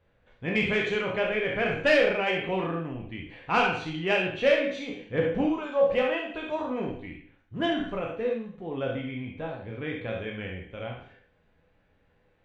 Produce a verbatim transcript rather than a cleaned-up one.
e mi fecero cadere per terra i cornuti, anzi gli alcelici eppure doppiamente cornuti. Nel frattempo la divinità greca Demetra